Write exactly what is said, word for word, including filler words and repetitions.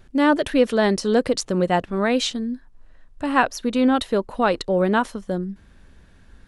Now that we have learned to look at them with admiration, perhaps we do not feel quite awe enough of them.